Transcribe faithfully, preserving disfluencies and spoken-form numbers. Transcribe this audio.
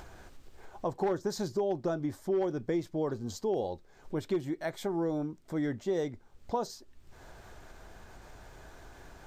Of course, this is all done before the baseboard is installed, which gives you extra room for your jig, plus